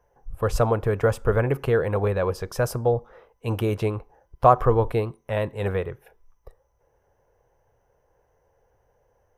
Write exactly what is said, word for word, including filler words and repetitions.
for someone to address preventative care in a way that was accessible, engaging, thought-provoking, and innovative.